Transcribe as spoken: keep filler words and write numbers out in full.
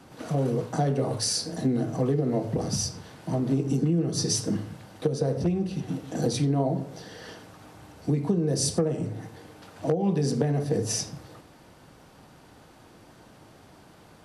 of Hydrox and Olivenol Plus on the immune system. Because I think, as you know, we couldn't explain all these benefits